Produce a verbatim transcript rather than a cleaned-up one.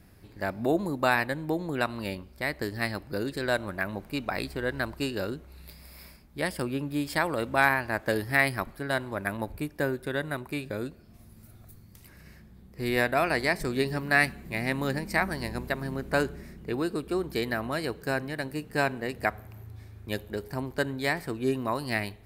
là bốn mươi ba đến bốn mươi lăm ngàn, trái từ hai hộp rưỡi trở lên và nặng một ki bảy cho đến năm ki rưỡi. Giá sầu riêng Di sáu loại ba là từ hai hộp trở lên và nặng một ki tư cho đến năm ki rưỡi. Thì đó là giá sầu riêng hôm nay ngày hai mươi tháng sáu năm hai nghìn không trăm hai mươi tư. Thì quý cô chú anh chị nào mới vào kênh nhớ đăng ký kênh để cập nhật được thông tin giá sầu riêng mỗi ngày.